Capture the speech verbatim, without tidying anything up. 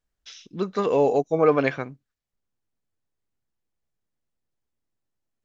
ductos o, o cómo lo manejan?